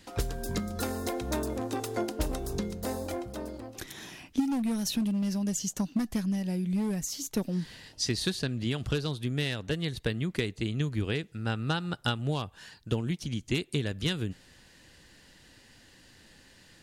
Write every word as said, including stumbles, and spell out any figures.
L'inauguration d'une maison d'assistante maternelle a eu lieu à Sisteron. C'est ce samedi, en présence du maire Daniel Spagnou, qu'a été inaugurée Ma Mam à moi, dont l'utilité est la bienvenue.